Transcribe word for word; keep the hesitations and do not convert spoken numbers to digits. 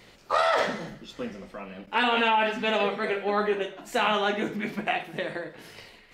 Your spleen's in the front end. I don't know, I just bent over a freaking organ that sounded like it would be back there.